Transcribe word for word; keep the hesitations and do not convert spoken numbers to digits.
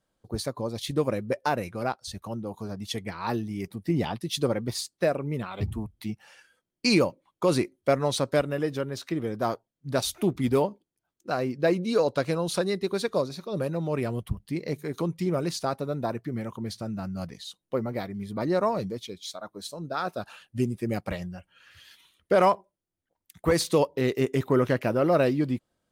Questa cosa ci dovrebbe, a regola, secondo cosa dice Galli e tutti gli altri, ci dovrebbe sterminare tutti. Io, così, per non saperne leggere né scrivere, da, da stupido, dai, da idiota che non sa niente di queste cose, secondo me non moriamo tutti e, e continua l'estate ad andare più o meno come sta andando adesso. Poi magari mi sbaglierò, invece ci sarà questa ondata, venitemi a prendere. Però questo è, è, è quello che accade. Allora io dico,